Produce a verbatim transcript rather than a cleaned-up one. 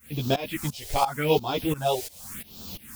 into Magic in Chicago, Michael and L.